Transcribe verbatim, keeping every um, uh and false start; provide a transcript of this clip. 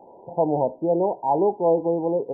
সমূহত কিয়নো আলু ক্ৰয় কৰিবলৈ